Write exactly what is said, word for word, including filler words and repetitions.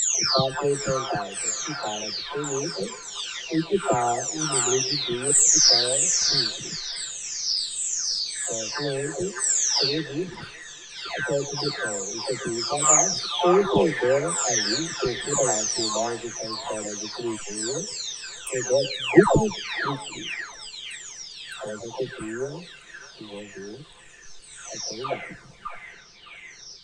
Então, foi verdade, que para de pergunta e que para o número de dias que para cinco. Certo, entre, previsto, certo de sol, e aqui para baixo, ou pegando ali, procura lá, que o nome está em forma de cruzilha, pegando duplo truque. Faz a copia, e vão ver, aqui embaixo.